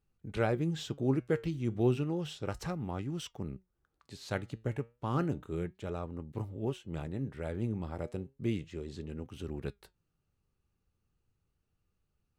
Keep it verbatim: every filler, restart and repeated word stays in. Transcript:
Driving سکولہٕ پیٹھٕ یہ بوزن اوس رژھاہ مایوس کن ز سڑکہ پیٹھ پانہٕ گٲڑۍ چلاونہٕ برٛونٛہہ اوس میانین ڈرائیونگ مہارتن بیٚیہ جٲیزٕ ننک ضرورت۔